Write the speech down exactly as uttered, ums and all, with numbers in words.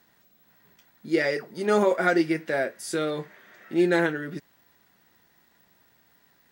Yeah, you know how to get that. So you need nine hundred rupees.